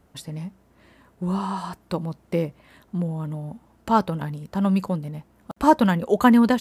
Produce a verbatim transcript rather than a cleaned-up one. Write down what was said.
してね、うわーっと思って、もうあのパートナーに頼み込んでね、パートナーにお金を出し